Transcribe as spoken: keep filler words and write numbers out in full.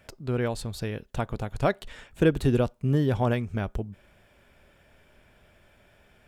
då är det jag som säger tack och tack och tack. För det betyder att ni har hängt med på